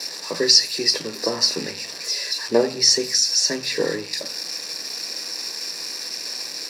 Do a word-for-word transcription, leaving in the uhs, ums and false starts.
Others accused him of blasphemy, and now he seeks sanctuary